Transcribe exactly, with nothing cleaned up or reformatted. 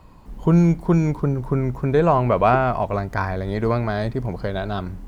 คุณคุณคุณคุณคุณได้ลองแบบว่าออกกำลังกายอะไรอย่างงี้ดูบ้างไหมที่ผมเคยแนะนำ